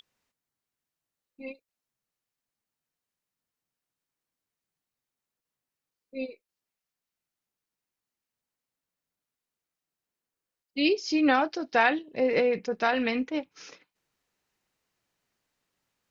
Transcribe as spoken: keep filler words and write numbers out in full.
Sí, sí, sí, sí, no, total, eh, eh, totalmente.